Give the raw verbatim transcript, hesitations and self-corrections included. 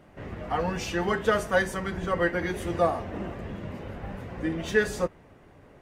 आणि म्हणून शेवटच्या स्थायी समितीच्या बैठकीत सुद्धा तीनशे